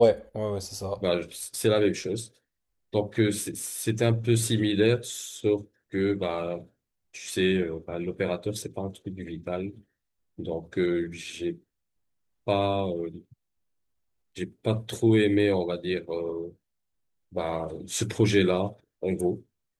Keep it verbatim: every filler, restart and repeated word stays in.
Ouais, ouais, ouais, c'est ça. Bah, c'est la même chose. Donc, euh, c'est c'est un peu similaire, sauf que, bah, tu sais, euh, bah, l'opérateur, c'est pas un truc vital. Donc, euh, j'ai pas, euh, j'ai pas trop aimé, on va dire, euh, bah, ce projet-là, en gros.